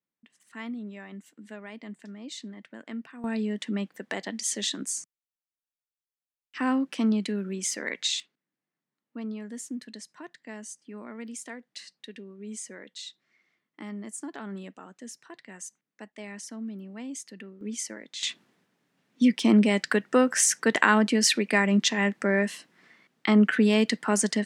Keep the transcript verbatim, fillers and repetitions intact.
finding your inf- the right information, it will empower you to make the better decisions. How can you do research? When you listen to this podcast, you already start to do research. And it's not only about this podcast, but there are so many ways to do research. You can get good books, good audios regarding childbirth, and create a positive